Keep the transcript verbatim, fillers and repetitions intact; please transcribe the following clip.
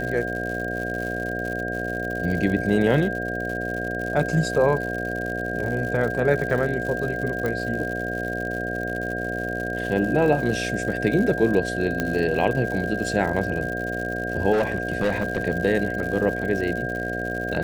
جاي. نجيب اتنين يعني اتليست اه يعني تلاتة كمان يفضل يكونوا كويسين. خل... لا لا مش مش محتاجين ده كله، اصل ال- العرض هيكون مدته ساعة مثلا، فهو واحد كفاية حتى كبداية ان احنا نجرب حاجة زي دي.